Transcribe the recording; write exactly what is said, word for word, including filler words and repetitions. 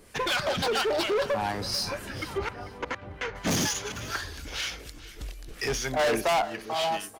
Nice. Isn't right, that